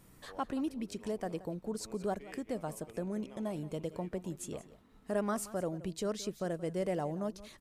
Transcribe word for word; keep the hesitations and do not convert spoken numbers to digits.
a primit bicicleta de concurs cu doar câteva săptămâni înainte de competiție. Rămas fără un picior și fără vedere la un ochi,